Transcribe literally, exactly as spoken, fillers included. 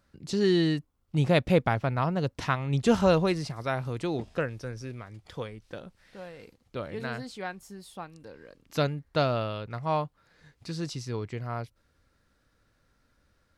就是你可以配白饭，然后那个汤你就喝了会一直想要再喝，就我个人真的是蛮推的。对对，尤其是喜欢吃酸的人，真的。然后就是其实我觉得它